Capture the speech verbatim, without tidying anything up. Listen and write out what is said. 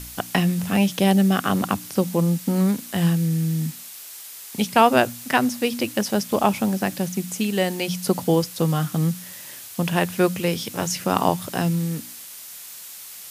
ähm, fange ich gerne mal an abzurunden. Ähm, ich glaube, ganz wichtig ist, was du auch schon gesagt hast, die Ziele nicht zu groß zu machen und halt wirklich, was ich vorher auch ähm,